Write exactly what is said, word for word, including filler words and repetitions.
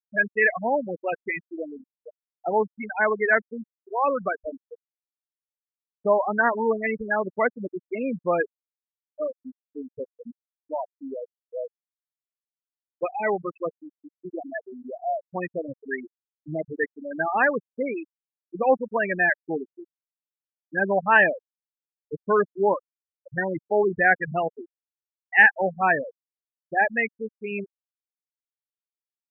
Penn State at home with less chance to win. I've also seen Iowa get absolutely slaughtered by Penn State. So I'm not ruling anything out of the question with this game, but oh, but Iowa versus West Virginia on that game, uh, twenty-seven to three in my prediction there. Now Iowa State is also playing a MAC school this week. And as Ohio, with Curtis Rourke apparently fully back and healthy at Ohio, that makes this team